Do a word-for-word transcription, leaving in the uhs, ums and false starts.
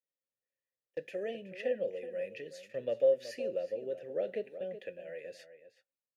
The terrain generally ranges from above sea level with rugged mountain areas.